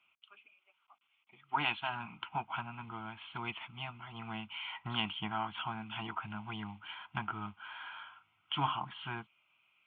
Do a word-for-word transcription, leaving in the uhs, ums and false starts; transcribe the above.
我也算拓宽了那个思维层面吧，因为你也提到超人他有可能会有那个做好事